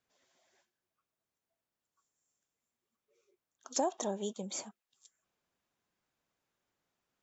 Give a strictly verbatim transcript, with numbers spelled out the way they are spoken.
завтра увидимся